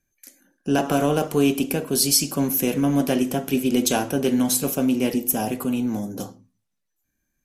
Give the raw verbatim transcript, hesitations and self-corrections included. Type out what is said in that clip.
La parola poetica così si conferma modalità privilegiata del nostro familiarizzare con il mondo.